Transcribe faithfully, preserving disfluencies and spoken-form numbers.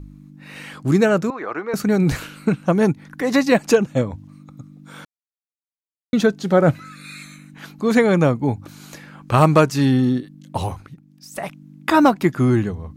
우리나라도 여름의 소년들 하면 꾀재재하잖아요. 셔츠 바람 그거 생각나고 반바지 어, 새까맣게 그으려고